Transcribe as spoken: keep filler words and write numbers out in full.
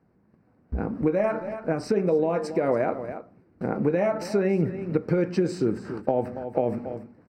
Um, without uh, seeing the lights go out, uh, without seeing the purchase of, of, of, of